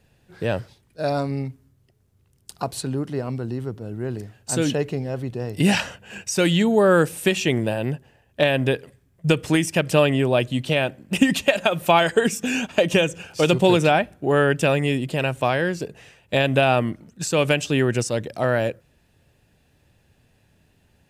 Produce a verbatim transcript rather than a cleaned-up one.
Yeah. Um, absolutely unbelievable, really. I'm so, shaking every day. Yeah. So you were fishing then, and the police kept telling you, like, you can't you can't have fires, I guess. Or Stupid. The police were telling you you can't have fires. And um, so eventually you were just like, all right.